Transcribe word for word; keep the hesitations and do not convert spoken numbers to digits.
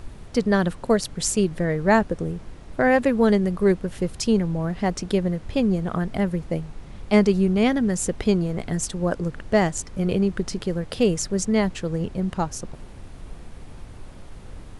did not of course proceed very rapidly, for everyone in the group of fifteen or more had to give an opinion on everything, and a unanimous opinion as to what looked best in any particular case was naturally impossible.